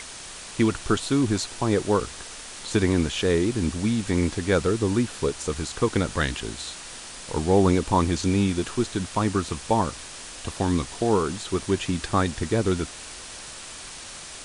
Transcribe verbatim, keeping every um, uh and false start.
He would pursue his quiet work, sitting in the shade and weaving together the leaflets of his coconut branches, or rolling upon his knee the twisted fibers of bark to form the cords with which he tied together the